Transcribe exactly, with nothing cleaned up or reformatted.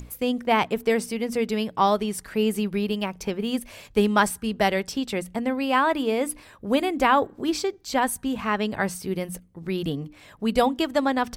think that if their students are doing all these crazy reading activities, they must be better teachers. And the reality is, when in doubt, we should just be having our students reading. We don't give them enough